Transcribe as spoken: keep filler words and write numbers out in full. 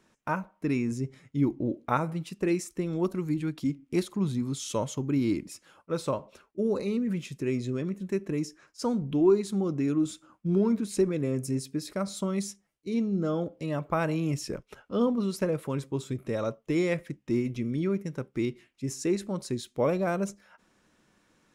A treze e o A vinte e três tem um outro vídeo aqui exclusivo só sobre eles. Olha só, o M vinte e três e o M trinta e três são dois modelos muito semelhantes em especificações e não em aparência. Ambos os telefones possuem tela T F T de mil e oitenta p de seis ponto seis polegadas,